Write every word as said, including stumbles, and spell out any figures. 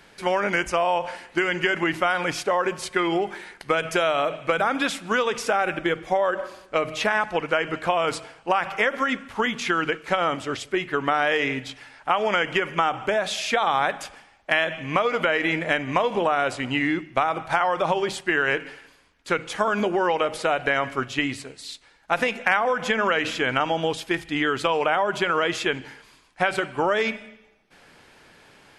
This morning, it's all doing good. We finally started school, but uh, but I'm just real excited to be a part of chapel today because, like every preacher that comes or speaker my age, I want to give my best shot at motivating and mobilizing you by the power of the Holy Spirit to turn the world upside down for Jesus. I think our generation, I'm almost fifty years old, our generation has a great